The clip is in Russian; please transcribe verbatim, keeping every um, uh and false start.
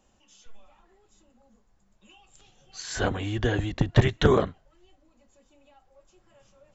самый ядовитый тритон